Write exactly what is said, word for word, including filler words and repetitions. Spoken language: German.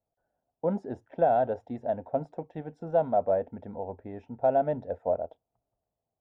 Uns ist klar, dass dies eine konstruktive Zusammenarbeit mit dem Europäischen Parlament erfordert.